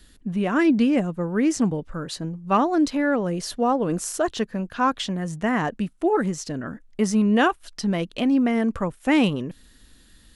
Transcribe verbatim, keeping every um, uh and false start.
The idea of a reasonable person voluntarily swallowing such a concoction as that before his dinner is enough to make any man profane.